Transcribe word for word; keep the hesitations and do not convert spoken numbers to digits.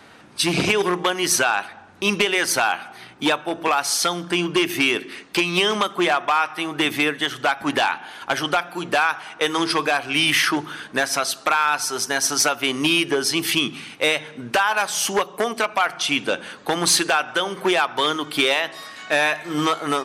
de reurbanizar, embelezar. E a população tem o dever, quem ama Cuiabá tem o dever de ajudar a cuidar. Ajudar a cuidar é não jogar lixo nessas praças, nessas avenidas, enfim, é dar a sua contrapartida como cidadão cuiabano que é, é no, no,